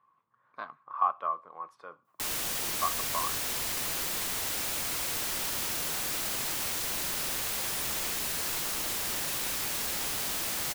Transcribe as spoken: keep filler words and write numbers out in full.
Yeah. A hot dog that wants to fuck a barn.